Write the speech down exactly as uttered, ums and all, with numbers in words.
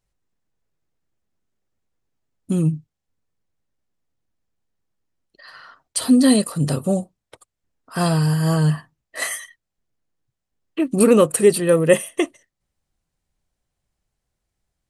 음, 천장에 건다고? 아, 물은 어떻게 주려고 그래?